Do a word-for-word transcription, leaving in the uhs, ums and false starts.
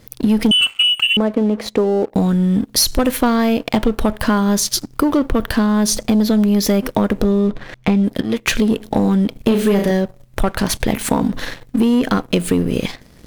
You can Michael Next Door on Spotify, Apple Podcasts, Google Podcasts, Amazon Music, Audible, and literally on every other podcast platform. We are everywhere.